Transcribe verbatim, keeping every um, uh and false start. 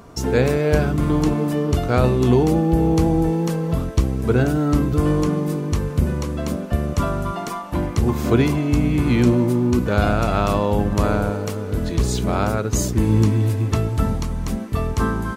Externo calor brando, o frio da alma disfarce.